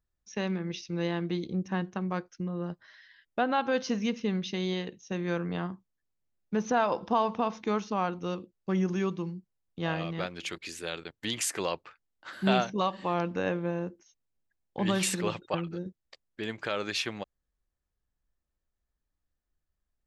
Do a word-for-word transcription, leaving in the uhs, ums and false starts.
Sevmemiştim de yani bir internetten baktığımda da. Ben daha böyle çizgi film şeyi seviyorum ya. Mesela Powerpuff Girls vardı. Bayılıyordum Aa, yani. ben de çok izlerdim. Winx Club. Winx Ha, Club vardı, evet. O da Winx aşırı Club vardı. güzeldi. Benim kardeşim var.